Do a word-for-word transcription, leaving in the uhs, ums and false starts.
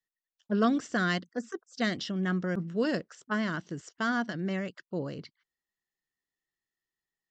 alongside a substantial number of works by Arthur's father, Merrick Boyd.